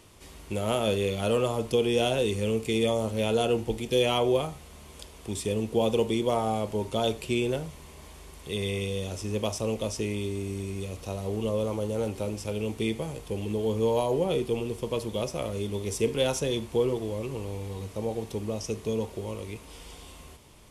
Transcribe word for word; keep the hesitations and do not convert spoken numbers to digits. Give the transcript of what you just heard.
Nada, llegaron las autoridades, dijeron que iban a regalar un poquito de agua, pusieron cuatro pipas por cada esquina, eh, así se pasaron casi hasta las una o dos de la mañana entrando y salieron pipas, todo el mundo cogió agua y todo el mundo fue para su casa, y lo que siempre hace el pueblo cubano, lo, lo que estamos acostumbrados a hacer todos los cubanos aquí.